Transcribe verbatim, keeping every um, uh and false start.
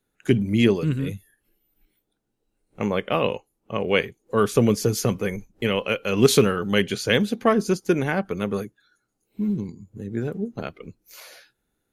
good meal at mm-hmm. me, I'm like, oh, oh, wait. Or someone says something, you know, a, a listener might just say, I'm surprised this didn't happen. I'd be like, hmm, maybe that will happen.